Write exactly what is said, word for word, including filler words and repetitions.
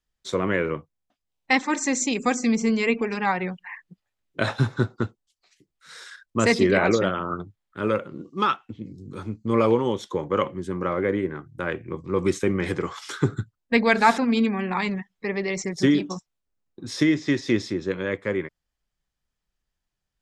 la metro. Eh, forse sì, forse mi segnerei quell'orario, Ma se ti sì, dai, piace. allora, allora- ma non la conosco, però mi sembrava carina. Dai, l'ho l'ho vista in metro. L'hai guardato un minimo online per vedere se è il tuo Sì, tipo. sì, sì, sì, sì, se- è carina.